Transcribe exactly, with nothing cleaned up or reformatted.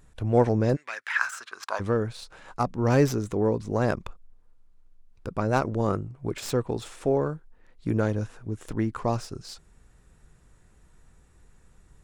To mortal men by passages diverse uprises the world's lamp, but by that one which circles four uniteth with three crosses.